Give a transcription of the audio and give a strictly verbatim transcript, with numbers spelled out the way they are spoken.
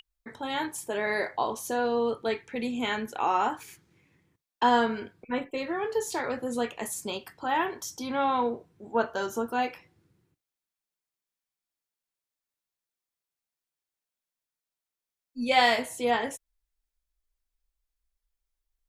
plants that are also like pretty hands off. Um, my favorite one to start with is like a snake plant. Do you know what those look like? Yes, yes.